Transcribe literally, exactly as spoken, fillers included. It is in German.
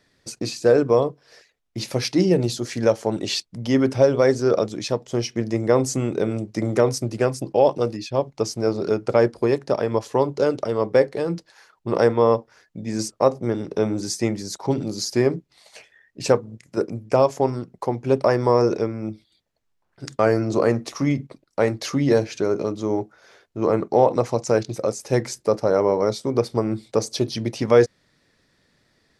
Ich selber, ich verstehe ja nicht so viel davon. Ich gebe teilweise, also ich habe zum Beispiel den ganzen, ähm, den ganzen, die ganzen Ordner, die ich habe, das sind ja so, äh, drei Projekte, einmal Frontend, einmal Backend und einmal dieses Admin-System, dieses Kundensystem. Ich habe d- davon komplett einmal ähm, ein, so ein Tree, ein Tree erstellt, also so ein Ordnerverzeichnis als Textdatei, aber weißt du, dass man, dass ChatGPT weiß.